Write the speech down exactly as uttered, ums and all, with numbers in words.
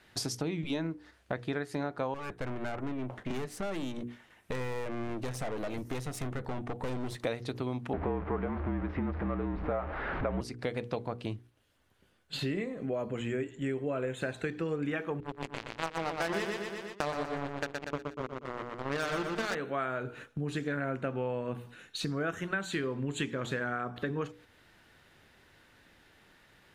Pues estoy bien, aquí recién acabo de terminar mi limpieza y em, ya sabes, la limpieza siempre con un poco de música. De hecho, tuve un poco de problemas con mis vecinos que no les gusta la música que toco aquí. Sí, buah, pues yo, yo igual, eh, o sea, estoy todo el día con en la calle, comida alta, igual, música en el altavoz. Si me voy al gimnasio, música, o sea, tengo